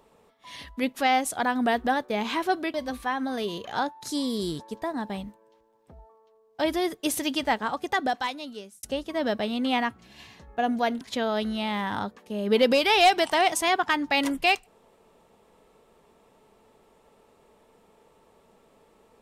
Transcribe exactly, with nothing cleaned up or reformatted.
Breakfast orang barat banget ya. Have a break with the family. Oke, okay. Kita ngapain? Oh itu istri kita kak. Oh kita bapaknya guys. Kayaknya kita bapaknya ini anak perempuan cowoknya. Oke okay. Beda-beda ya. B T W saya makan pancake.